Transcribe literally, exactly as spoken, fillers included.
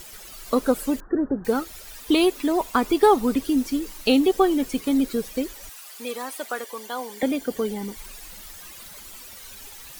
ఒక ఫుడ్ క్రిటిక్గా ప్లేట్లో అతిగా ఉడికించి ఎండిపోయిన చికెన్ని చూస్తే నిరాశపడకుండా ఉండలేకపోయాను.